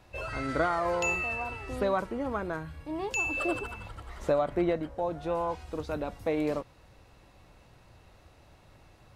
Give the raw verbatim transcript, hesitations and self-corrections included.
Andrao. Sewarti. Sewartinya mana? Ini. Sewarti jadi pojok, terus ada Peir.